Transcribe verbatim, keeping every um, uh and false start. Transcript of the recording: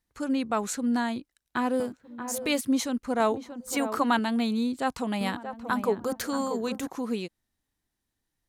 फोरनि बाउसोमनाय आरो स्पेस मिशनफोराव जिउ खोमानांनायनि जाथावनाया आंखौ गोथौवै दुखु होयो।